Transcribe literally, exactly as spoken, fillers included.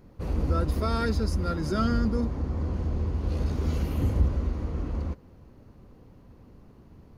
Mudar de faixa, sinalizando.